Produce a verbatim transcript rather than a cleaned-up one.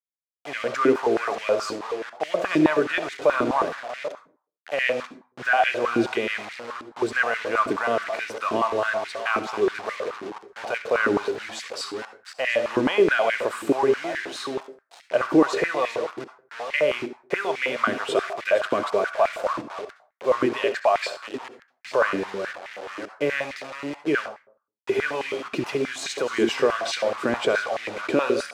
you know, enjoyed it for what it was. But one thing I never did was play online. And that is why this game was never able to get off the ground, because the online was absolutely broken. Multiplayer was useless. And remained that way for four years. And of course, Halo, A, Halo made Microsoft with the Xbox Live platform. Or made the Xbox brand anyway. And, you know, Halo continues to still be a strong selling franchise only because